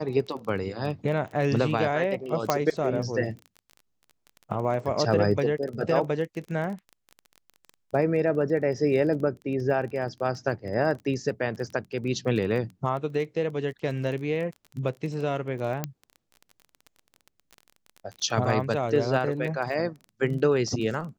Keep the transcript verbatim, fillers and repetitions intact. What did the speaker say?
यार ये तो बढ़िया है। ये ना मतलब एलजी का वाईफाई है और टेक्नोलॉजी फाइव पे स्टार है बेस्ड फुल। है। हाँ वाईफाई। और अच्छा तेरे भाई तो बजट फिर तेरा बताओ। बजट कितना है? भाई मेरा बजट ऐसे ही है, लगभग तीस हजार के आसपास तक है यार, तीस से पैंतीस तक के बीच में ले ले। हाँ तो देख तेरे बजट के अंदर भी है, बत्तीस हजार रुपये का है, अच्छा भाई, आराम से आ बत्तीस जाएगा हजार तेरे रुपए लिए। का है। विंडो एसी है ना?